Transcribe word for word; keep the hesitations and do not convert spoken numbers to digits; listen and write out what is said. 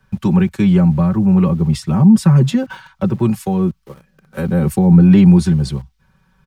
untuk mereka yang baru memeluk agama Islam sahaja ataupun for uh, for Malay Muslim as well?